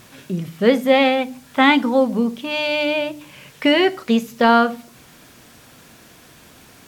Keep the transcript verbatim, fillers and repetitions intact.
Il faisait un gros bouquet que Christophe